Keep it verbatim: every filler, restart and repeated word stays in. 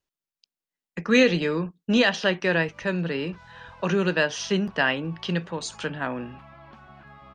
Y gwir yw, ni allai gyrraedd Cymru o rywle fel Llundain cyn y post prynhawn.